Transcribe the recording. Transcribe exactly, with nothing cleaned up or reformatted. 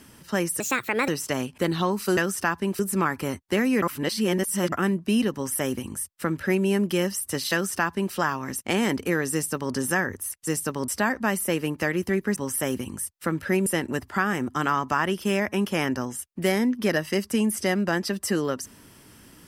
place to shop for Mother's Day than Whole Foods Stopping Foods Market. They're your Fnicianis have unbeatable savings, from premium gifts to show-stopping flowers and irresistible desserts. Irresistible. Start by saving thirty-three percent savings from Prime Scent with Prime on all body care and candles. Then get a fifteen-stem bunch of tulips